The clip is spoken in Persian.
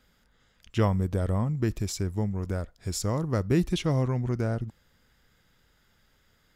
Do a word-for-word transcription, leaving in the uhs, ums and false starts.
جامه دران بیت سوم رو در حصار و بیت چهارم رو در